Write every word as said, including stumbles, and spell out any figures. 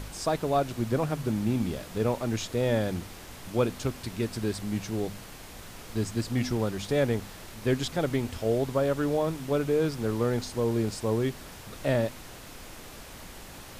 psychologically, they don't have the meme yet. They don't understand what it took to get to this mutual, this this mutual understanding. They're just kind of being told by everyone what it is, and they're learning slowly and slowly. And